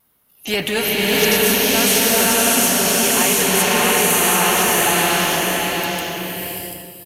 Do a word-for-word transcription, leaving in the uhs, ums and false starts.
Wir dürfen nicht zulassen, dass diese durch die eigenen Sorgen